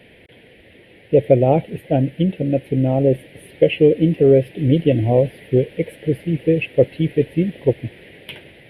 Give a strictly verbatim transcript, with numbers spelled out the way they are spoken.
Der Verlag ist ein internationales Special-Interest-Medienhaus für exklusive sportive Zielgruppen.